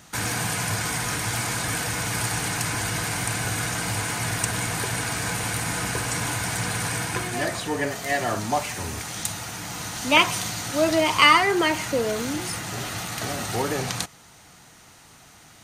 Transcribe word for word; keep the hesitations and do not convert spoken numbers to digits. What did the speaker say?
Next, we're going to add our mushrooms. Next, we're going to add our mushrooms. Pour it in.